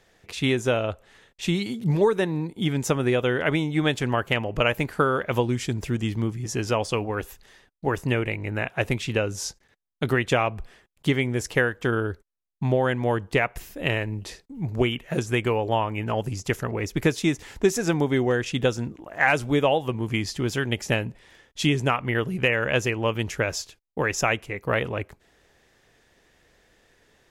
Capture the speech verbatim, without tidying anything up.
She is a she more than even some of the other. I mean, you mentioned Mark Hamill, but I think her evolution through these movies is also worth worth noting. In that, I think she does a great job giving this character more and more depth and weight as they go along in all these different ways. Because she is this is a movie where she doesn't, as with all the movies to a certain extent, she is not merely there as a love interest or a sidekick, right? Like,